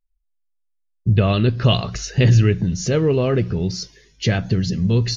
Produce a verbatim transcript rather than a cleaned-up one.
Donna Cox has written several articles, chapters in books,